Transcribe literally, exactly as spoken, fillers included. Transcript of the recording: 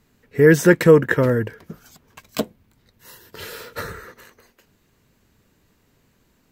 Here's the code card.